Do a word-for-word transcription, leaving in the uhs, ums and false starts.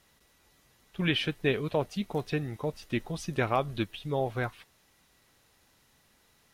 Tous les chutneys authentiques contiennent une quantité considérable de piment vert fort.